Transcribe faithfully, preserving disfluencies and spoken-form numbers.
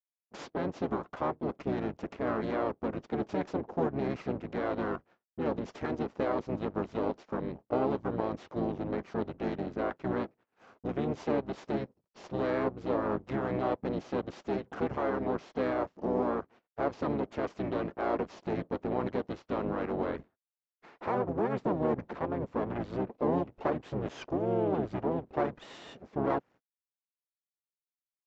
expensive or complicated to carry out, but it's going to take some coordination to gather, you know, these tens of thousands of results from all of Vermont schools and make sure the data is accurate. Levine said the state labs are gearing up, and he said the state could hire more staff or have some of the testing done out of state, but they want to get this done right away. Howard, where's the lead coming from? Is it old pipes in the school? Is it old pipes throughout